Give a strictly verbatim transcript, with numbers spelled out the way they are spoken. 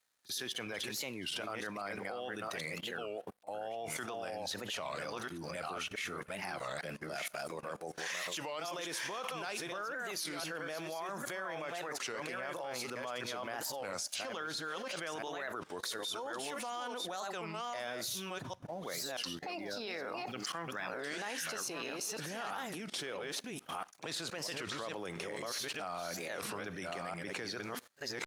A system that continues to undermine all the danger, all through the lens of a child who never should have been left vulnerable. Siobhan's latest book, Nightbird, is her memoir, very much worth checking out. Also, The Minds of Mass Killers are available wherever books are sold. Siobhan, welcome as always. Thank you. The program. Nice to see you. Yeah, you too. This has been such a troubling case uh, from the beginning because of the